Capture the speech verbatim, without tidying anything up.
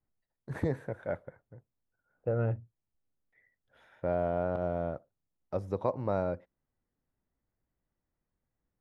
تمام. ف أصدقاء ما